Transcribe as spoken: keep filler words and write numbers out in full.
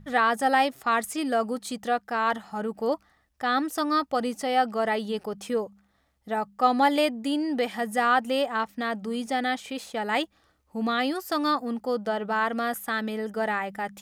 राजालाई फारसी लघुचित्रकारहरूको कामसँग परिचय गराइएको थियो र कमलेद्दिन बेहजादले आफ्ना दुईजना शिष्यलाई हुमायूँसँग उनको दरबारमा सामेल गराएका थिए।